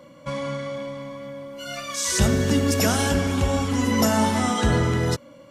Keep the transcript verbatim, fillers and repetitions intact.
Something's got